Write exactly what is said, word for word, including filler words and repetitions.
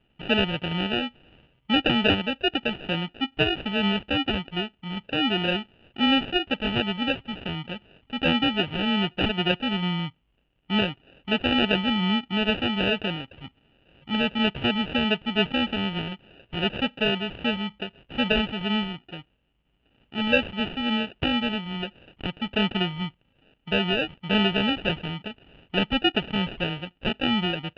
Célèbre carnaval, mettant garde à toute personne qui pense venir contempler, du coin de l'œil, une simple parade divertissante, tout en désirant une paire de gâteaux de Ligny. Mais le carnaval de Ligny ne ressemble à aucun autre. Il est une tradition de plus de cinq cents ans, avec ses codes, ses rites, ses danses et musiques. Il laisse des souvenirs indélébiles à quiconque le vit. D'ailleurs, dans les années soixante, la petite Française attendait avec